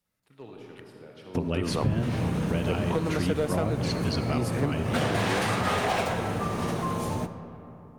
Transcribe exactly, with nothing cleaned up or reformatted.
The lifespan of red-eyed tree frogs is about five.